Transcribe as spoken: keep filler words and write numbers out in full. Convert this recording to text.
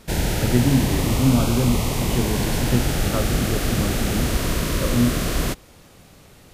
Dediğim gibi uzun vadede bir fikir olacaksa tek sadece bir yatırım var. Onu